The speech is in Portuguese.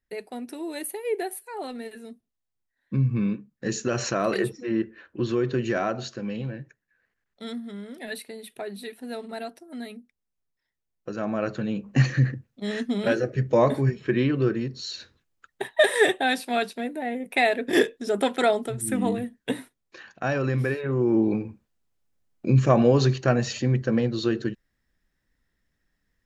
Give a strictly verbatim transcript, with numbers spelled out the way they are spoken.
É quanto esse aí da sala mesmo. Uhum. Esse da sala, A gente- esse Os Oito Odiados também, né? Uhum, eu acho que a gente pode fazer uma maratona, hein? Fazer uma maratoninha. Traz a Uhum. pipoca, o refri, o Doritos. Eu acho uma ótima ideia. Quero. Já tô pronta pra esse E... rolê. Ah, eu lembrei o... um famoso que tá nesse filme também, dos Oito